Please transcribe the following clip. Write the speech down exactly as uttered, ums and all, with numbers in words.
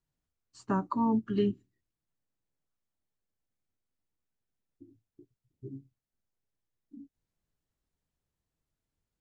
Está compli.